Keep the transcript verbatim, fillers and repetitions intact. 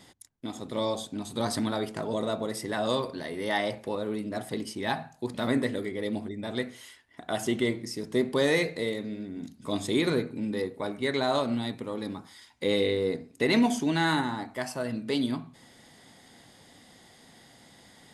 Nosotros, nosotros hacemos la vista gorda por ese lado. La idea es poder brindar felicidad. Justamente es lo que queremos brindarle. Así que si usted puede eh, conseguir de, de cualquier lado, no hay problema. Eh, tenemos una casa de empeño